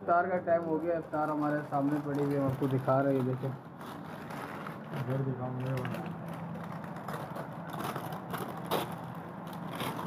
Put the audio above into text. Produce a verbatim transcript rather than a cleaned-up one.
इफ्तार का टाइम हो गया। इफ्तार हमारे सामने पड़ी हुई है, आपको दिखा रहे हैं। देखें इधर दिखाऊंगे।